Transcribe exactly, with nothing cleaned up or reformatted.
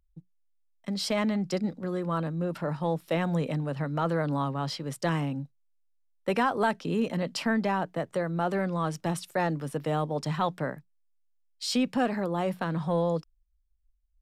And Shannon didn't really want to move her whole family in with her mother-in-law while she was dying. They got lucky, and it turned out that their mother-in-law's best friend was available to help her. She put her life on hold,